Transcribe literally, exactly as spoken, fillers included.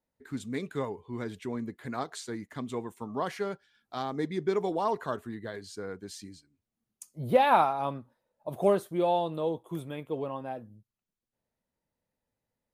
Kuzmenko, who has joined the Canucks. Uh, he comes over from Russia. Uh, maybe a bit of a wild card for you guys uh, this season. Yeah. Um, of course, we all know Kuzmenko went on that